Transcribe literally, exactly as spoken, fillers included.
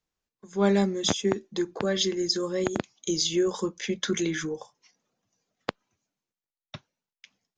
Voilà, monsieur, de quoi j'ai les oreilles et yeux repus tous les jours.